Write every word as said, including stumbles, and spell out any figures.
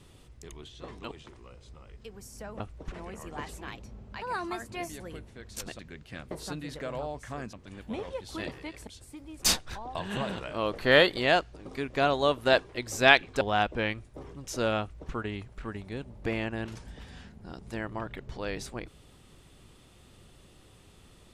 It was so nope. noisy last night. It was so oh. noisy last night. I Hello, Mister Maybe a quick fix has a good camp. Cindy's got all kinds of something that will Maybe help a quick you fix. Cindy's got all I'll try that. Okay, yep. Good, gotta love that exact lapping. That's uh pretty pretty good. Bannon, uh, their marketplace. Wait.